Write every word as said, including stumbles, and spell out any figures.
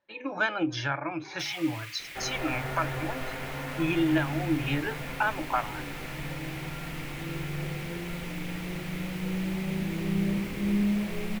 ilugan n tjerrumt tacinwat tin n talmant yella umgirred ameqqran.